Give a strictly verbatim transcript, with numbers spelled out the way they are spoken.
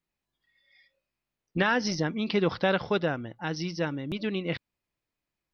نه عزیزم، این که دختر خودمه. عزیزمه، میدونین